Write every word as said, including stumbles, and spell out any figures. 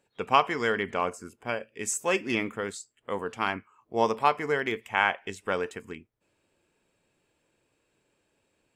The popularity of dogs as a pet is slightly increased over time, while the popularity of cat is relatively